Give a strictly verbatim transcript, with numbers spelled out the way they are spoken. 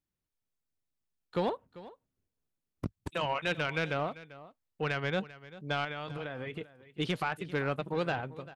¿Cómo? ¿Cómo? No, no, no, no, no. ¿Una menos? No, no, dura. Dije, dije fácil, pero no tampoco tanto.